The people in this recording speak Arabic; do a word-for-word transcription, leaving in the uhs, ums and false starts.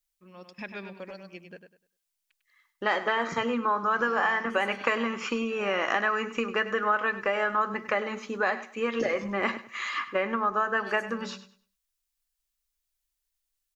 المكرونات، بحب المكرونات جدا. لا، ده خلي الموضوع ده بقى نبقى نتكلم فيه انا وانتي بجد المرة الجاية، نقعد نتكلم فيه بقى كتير، لان لان الموضوع ده بجد مش